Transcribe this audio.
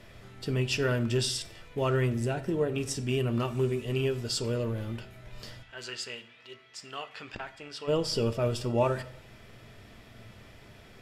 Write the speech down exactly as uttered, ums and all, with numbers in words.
to make sure I'm just watering exactly where it needs to be and I'm not moving any of the soil around. As I say, it's not compacting soil, so if I was to water